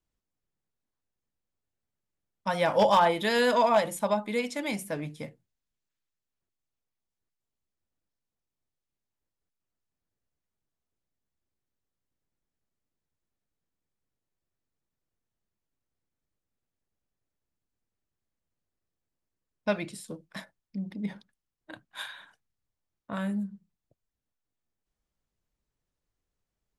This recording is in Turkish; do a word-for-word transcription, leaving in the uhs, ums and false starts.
Ha, ya o ayrı, o ayrı. Sabah bira içemeyiz tabii ki. Tabii ki su. Biliyorum. Aynen.